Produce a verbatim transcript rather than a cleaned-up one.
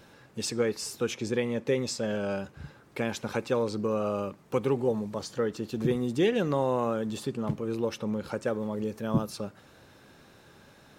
Если говорить с точки зрения тенниса, конечно, хотелось бы по-другому построить эти две недели, но действительно нам повезло, что мы хотя бы могли тренироваться